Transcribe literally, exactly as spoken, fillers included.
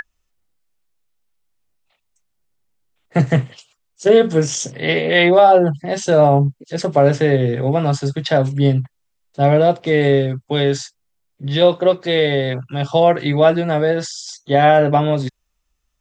Sí, pues eh, igual, eso, eso parece, o bueno, se escucha bien. La verdad que, pues, yo creo que mejor, igual de una vez, ya vamos.